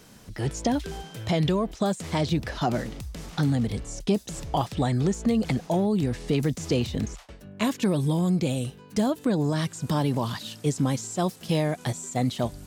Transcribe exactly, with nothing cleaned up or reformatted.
Good stuff? Pandora Plus has you covered. Unlimited skips, offline listening, and all your favorite stations. After a long day, Dove Relax Body Wash is my self-care essential.